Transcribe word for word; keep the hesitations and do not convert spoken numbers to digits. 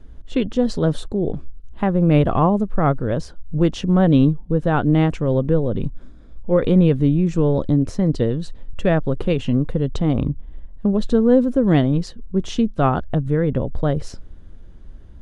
She'd just left school, having made all the progress, which money without natural ability, or any of the usual incentives to application could attain, and was to live at the Rennies', which she thought a very dull place.